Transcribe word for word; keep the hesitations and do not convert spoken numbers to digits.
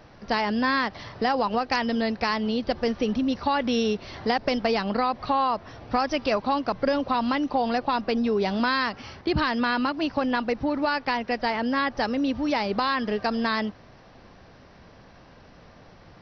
กระจายอำนาจและหวังว่าการดำเนินการนี้จะเป็นสิ่งที่มีข้อดีและเป็นไปอย่างรอบคอบเพราะจะเกี่ยวข้องกับเรื่องความมั่นคงและความเป็นอยู่อย่างมากที่ผ่านมามักมีคนนำไปพูดว่าการกระจายอำนาจจะไม่มีผู้ใหญ่บ้านหรือกำนัน